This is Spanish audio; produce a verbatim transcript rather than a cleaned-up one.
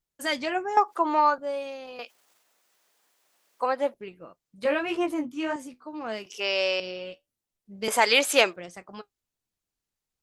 O sea, yo lo veo como de... ¿Cómo te explico? Yo lo vi en el sentido así como de que... De salir siempre, o sea, como...